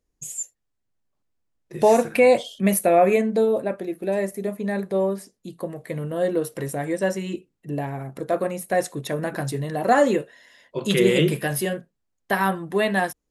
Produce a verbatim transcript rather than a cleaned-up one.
Porque Descenso. me estaba viendo la película de Destino Final dos y como que en uno de los presagios así, la protagonista escucha una canción en la radio. Y Ok. yo dije, qué canción tan buena.